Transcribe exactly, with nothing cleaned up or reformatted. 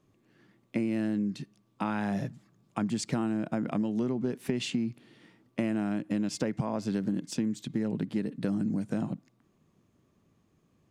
and I, I'm just kind of, I'm, I'm a little bit fishy, and I, and I stay positive, and it seems to be able to get it done without